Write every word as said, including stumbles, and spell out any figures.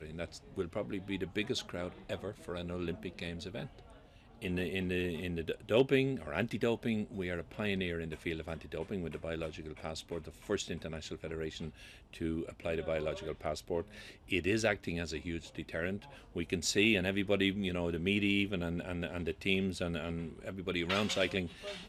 And that will probably be the biggest crowd ever for an Olympic Games event. In the, in the, in the doping or anti-doping, we are a pioneer in the field of anti-doping with the Biological Passport, the first international federation to apply the Biological Passport. It is acting as a huge deterrent. We can see, and everybody, you know, the media even and, and, and the teams and, and everybody around cycling